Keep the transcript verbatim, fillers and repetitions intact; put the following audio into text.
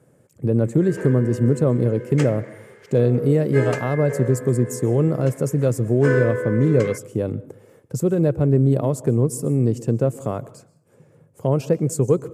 Denn natürlich kümmern sich Mütter um ihre Kinder, stellen eher ihre Arbeit zur Disposition, als dass sie das Wohl ihrer Familie riskieren. Das wird in der Pandemie ausgenutzt und nicht hinterfragt. Frauen stecken zurück,